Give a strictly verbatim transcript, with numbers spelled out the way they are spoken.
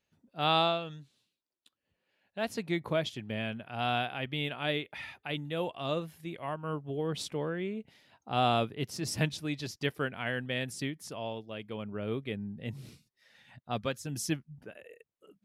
Um, that's a good question, man. Uh, I mean, I I know of the Armor War story. Uh, it's essentially just different Iron Man suits all like going rogue and and uh, but some